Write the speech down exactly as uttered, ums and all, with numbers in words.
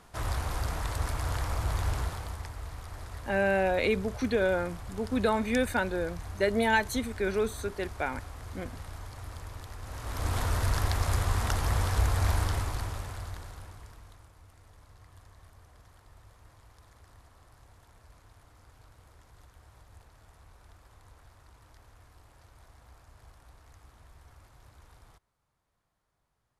Heu et beaucoup de beaucoup d'envieux, enfin de d'admiratifs que j'ose sauter le pas, ouais. Mmh.